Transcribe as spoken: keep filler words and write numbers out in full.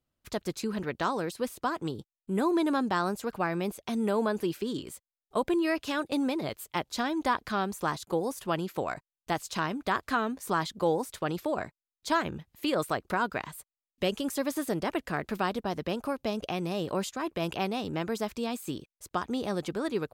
Up to two hundred dollars with SpotMe. No minimum balance requirements and no monthly fees. Open your account in minutes at chime.com slash goals 24. That's chime.com slash goals 24. Chime feels like progress. Banking services and debit card provided by the Bancorp Bank N A or Stride Bank N A, members F D I C. SpotMe eligibility requirements.